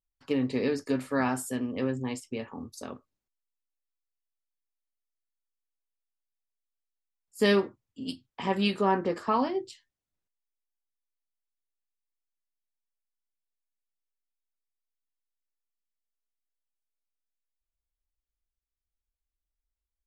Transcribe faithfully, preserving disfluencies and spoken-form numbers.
get into it. It was good for us, and it was nice to be at home. So, so have you gone to college?